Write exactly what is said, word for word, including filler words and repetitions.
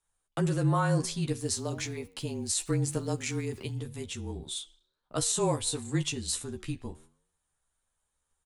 Under the mild heat of this luxury of kings springs the luxury of individuals, a source of riches for the people.